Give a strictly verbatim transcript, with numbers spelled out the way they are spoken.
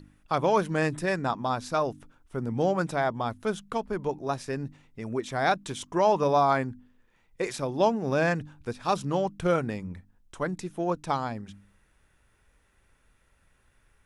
I've always maintained that myself, from the moment I had my first copybook lesson in which I had to scrawl the line, "It's a long lane that has no turning," twenty-four times.